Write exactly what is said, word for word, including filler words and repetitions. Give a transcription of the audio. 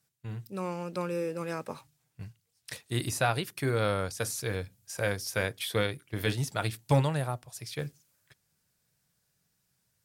mmh. dans, dans, le, dans les rapports. Mmh. Et, et ça arrive que euh, ça, ça, ça, tu sois, le vaginisme arrive pendant les rapports sexuels ?